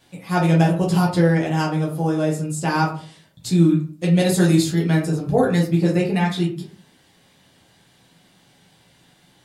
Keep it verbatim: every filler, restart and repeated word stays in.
having a medical doctor and having a fully licensed staff to administer these treatments is important is because they can actually